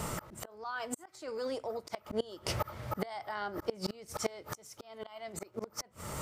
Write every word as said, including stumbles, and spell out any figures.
the line. This is actually a really old technique that um, is used to, to scan an item. It looks at